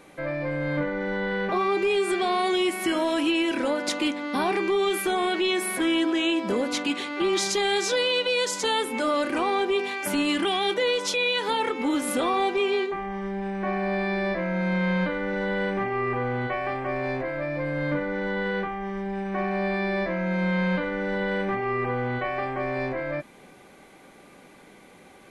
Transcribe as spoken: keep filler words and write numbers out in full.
Обізвались огірочки, гарбузові сини й дочки, і ще живі, ще здорові, всі родичі гарбузові.